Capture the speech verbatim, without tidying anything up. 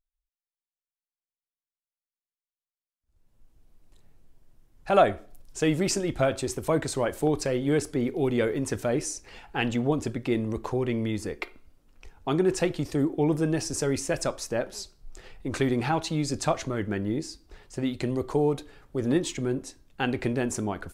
Hello, so you've recently purchased the Focusrite Forte U S B audio interface and you want to begin recording music. I'm going to take you through all of the necessary setup steps, including how to use the touch mode menus so that you can record with an instrument and a condenser microphone.